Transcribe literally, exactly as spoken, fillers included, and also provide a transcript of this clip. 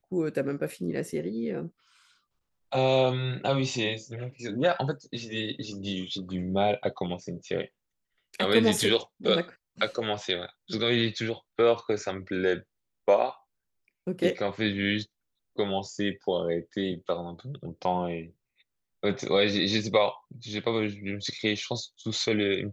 coup, euh, t'as même pas fini la série. euh. Euh, ah oui, c'est c'est une bonne question. Bien, en fait, j'ai des- j'ai du, j'ai du mal à commencer une série. À En fait, j'ai commencer. toujours peur D'accord. à commencer, ouais. Parce que j'ai toujours peur que ça me plaît pas Ok. et qu'en fait, je vais juste commencer pour arrêter et perdre un peu mon temps et ouais, t- ouais, j'ai- je sais pas, j'ai pas, je me suis créé, je pense, tout seul euh, une